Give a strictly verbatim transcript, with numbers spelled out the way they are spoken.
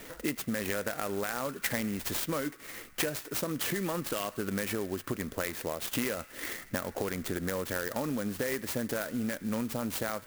its measure that allowed trainees to smoke just some two months after the measure was put in place last year. Now, according to the military on Wednesday, the centre in Nonsan South